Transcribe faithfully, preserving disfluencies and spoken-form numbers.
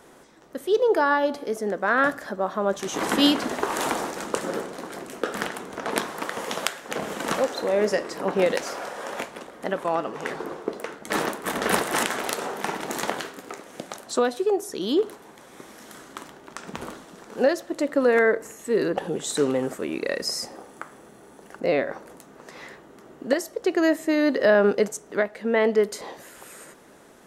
The feeding guide is in the back about how much you should feed. Oops, where is it? Oh, here it is. At the bottom here. So as you can see, this particular food, let me zoom in for you guys. There. This particular food, um, it's recommended